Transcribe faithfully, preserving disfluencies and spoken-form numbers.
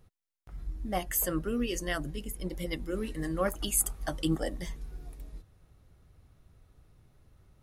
Maxim Brewery is now the biggest independent brewery in the north east of England.